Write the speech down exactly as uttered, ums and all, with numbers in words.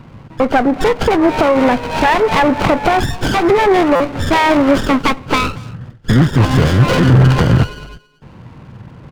Comme toutes les boutons Maxon, elle propose très bien les mots. Ça, je ne sais pas.